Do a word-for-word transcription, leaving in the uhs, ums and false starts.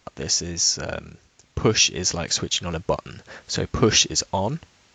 This is um, push is like switching on a button. So push is on,